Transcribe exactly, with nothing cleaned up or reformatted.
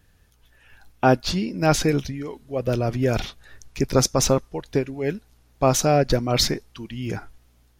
Allí nace el río Guadalaviar, que tras pasar por Teruel pasa a llamarse Turia.